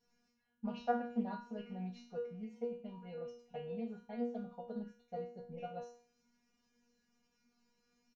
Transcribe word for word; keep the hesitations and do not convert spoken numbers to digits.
Масштабы финансового и экономического кризиса и темпы его распространения заставили самых опытных специалистов мира в растерянности.